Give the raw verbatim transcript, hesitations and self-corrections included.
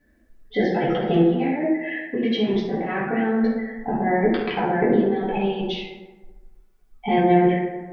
Just by clicking here, we've changed the background of our, of our email page, and then we've